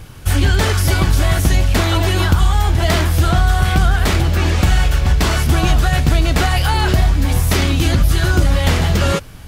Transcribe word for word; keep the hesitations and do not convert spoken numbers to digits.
You look so classic on your own bed floor. Bring it back, bring it back, oh, let me see you do it.